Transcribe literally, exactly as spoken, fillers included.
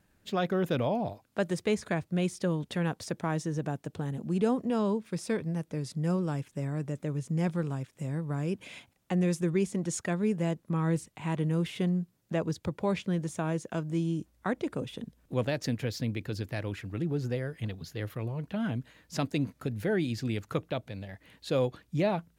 like Earth at all. But the spacecraft may still turn up surprises about the planet. We don't know for certain that there's no life there, that there was never life there, right? And there's the recent discovery that Mars had an ocean that was proportionally the size of the Arctic Ocean. Well, that's interesting because if that ocean really was there, and it was there for a long time, something could very easily have cooked up in there. So, yeah,